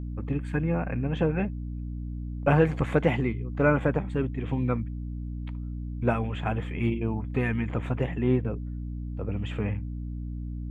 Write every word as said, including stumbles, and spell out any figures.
قلت لك ثانيه ان انا شغال. راح قالت لي طب فاتح ليه؟ قلت لها انا فاتح وسايب التليفون جنبي. لا ومش عارف ايه وبتعمل، طب فاتح ليه؟ طب طب انا مش فاهم.